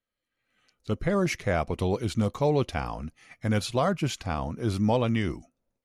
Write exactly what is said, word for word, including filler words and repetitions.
The parish capital is Nichola Town and its largest town is Molineux.